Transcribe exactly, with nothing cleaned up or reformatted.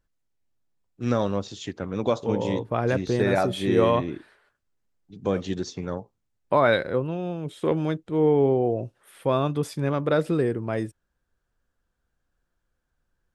Não, não assisti também. Não gosto muito Pô, de, vale a de pena seriado assistir, ó. de, de bandido assim, não. Olha, eu não sou muito fã do cinema brasileiro, mas